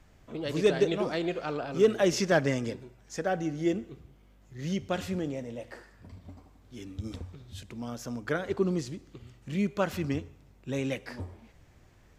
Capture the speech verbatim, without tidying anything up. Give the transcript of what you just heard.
vous êtes de ay nitu àll àll yéen ay citadins ngeen c'est-à-dire yéen riz parfumé ngeen di lekk yéen ñii surtout sama grand économiste bi riz parfumé lay lekk